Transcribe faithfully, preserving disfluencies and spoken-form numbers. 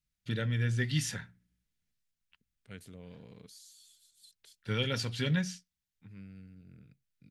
Pirámides de Giza. Pues los... ¿Te doy las opciones? mm,